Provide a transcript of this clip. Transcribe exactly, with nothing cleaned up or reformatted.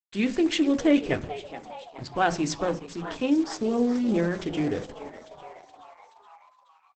Do you think she will take him? As Blassie spoke, he came slowly nearer to Judith.